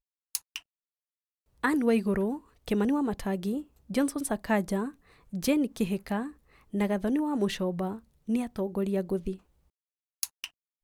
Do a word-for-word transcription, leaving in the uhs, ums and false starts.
Anne Waiguru, Kimani Wamatangi, Johnson Sakaja, Jane Kihika na Gathoni wa Muchomba nĩ atongoria ngũthi.